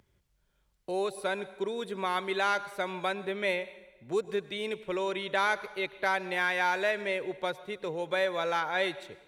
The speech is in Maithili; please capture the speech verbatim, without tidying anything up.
ओ सनक्रूज मामिलाक सम्बन्धमे बुधदिन फ्लोरिडाक एकटा न्यायालयमे उपस्थित होबयवला अछि।